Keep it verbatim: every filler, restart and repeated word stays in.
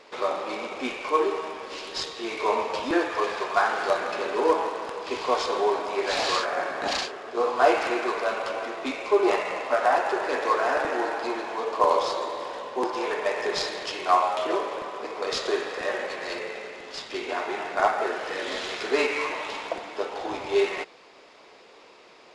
Bambini piccoli, spiego anch'io e poi domando anche a loro che cosa vuol dire adorare. E ormai credo che anche i più piccoli hanno imparato che adorare vuol dire due cose. Vuol dire mettersi in ginocchio, e questo è il termine, spiegava il Papa, il termine greco, da cui viene